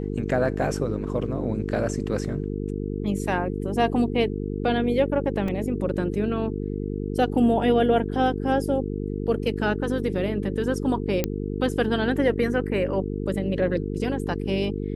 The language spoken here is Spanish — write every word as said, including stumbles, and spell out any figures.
en cada caso, a lo mejor, ¿no? O en cada situación. Exacto, o sea, como que para mí yo creo que también es importante uno, o sea, como evaluar cada caso, porque cada caso es diferente. Entonces, como que, pues personalmente yo pienso que, o pues en mi reflexión está que